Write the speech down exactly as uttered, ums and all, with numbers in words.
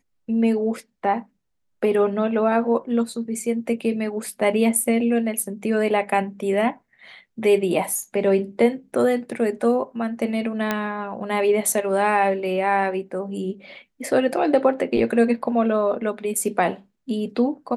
me gusta, pero no lo hago lo suficiente que me gustaría hacerlo en el sentido de la cantidad de días, pero intento dentro de todo mantener una, una vida saludable, hábitos y, y sobre todo el deporte, que yo creo que es como lo, lo principal. ¿Y tú?